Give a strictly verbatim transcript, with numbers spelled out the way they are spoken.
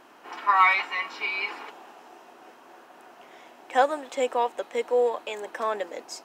Fries and cheese. Tell them to take off the pickle and the condiments.